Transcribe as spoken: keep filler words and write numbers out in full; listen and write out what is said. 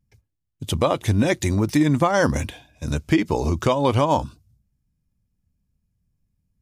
It's about connecting with the environment and the people who call it home.